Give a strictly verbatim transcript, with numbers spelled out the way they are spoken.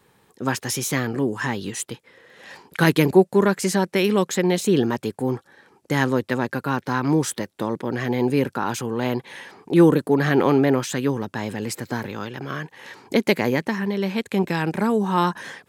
vastasi sään luu häijysti. Kaiken kukkuraksi saatte iloksenne silmätikun. Tehän voitte vaikka kaataa mustetolpon hänen virka-asulleen, juuri kun hän on menossa juhlapäivällistä tarjoilemaan. Ettekä jätä hänelle hetkenkään rauhaa,